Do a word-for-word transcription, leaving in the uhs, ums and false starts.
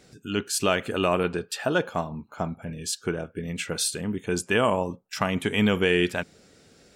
looks like a lot of the telecom companies could have been interesting because they are all trying to innovate and